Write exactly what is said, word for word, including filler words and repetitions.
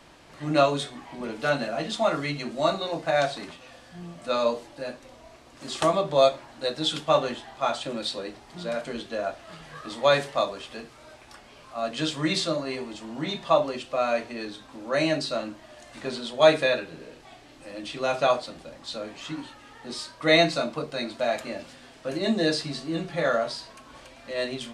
who knows who would have done that. I just want to read you one little passage, though, that is from a book that this was published posthumously. It was after his death. His wife published it. Uh, just recently it was republished by his grandson because his wife edited it, and she left out some things. So she, his grandson put things back in. But in this, he's in Paris, and he's